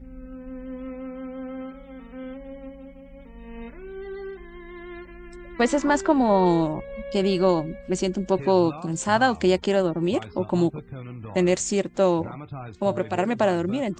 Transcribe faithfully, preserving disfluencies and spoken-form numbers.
Pues es más como que digo, me siento un poco cansada o que ya quiero dormir o como tener cierto, como prepararme para dormir.